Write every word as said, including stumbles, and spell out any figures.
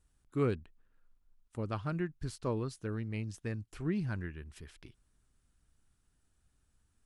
Good. For the hundred pistolas there remains then three hundred and fifty.